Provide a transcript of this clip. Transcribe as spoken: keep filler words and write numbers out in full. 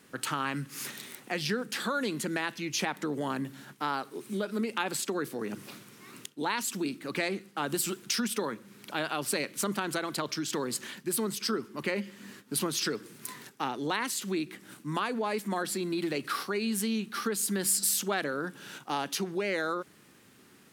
our time. As you're turning to Matthew chapter one, uh, let, let me, I have a story for you. Last week, okay, uh, this is a true story. I, I'll say it. Sometimes I don't tell true stories. This one's true, okay? This one's true. Uh, last week, my wife, Marcy, needed a crazy Christmas sweater uh, to wear